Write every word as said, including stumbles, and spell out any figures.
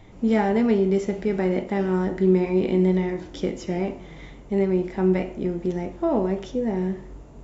Yeah, then when you disappear by that time I'll be married and then I have kids right and then when you come back you'll be like oh Aqilah